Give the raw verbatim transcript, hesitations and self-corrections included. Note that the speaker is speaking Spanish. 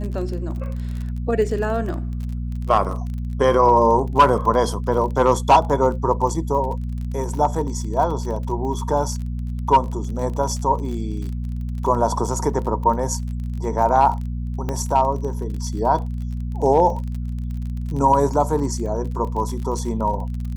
Entonces no, por ese lado no. Claro, pero bueno, por eso, pero, pero, está, pero el propósito es la felicidad, o sea, tú buscas con tus metas to- y con las cosas que te propones llegar a un estado de felicidad, o no es la felicidad el propósito, sino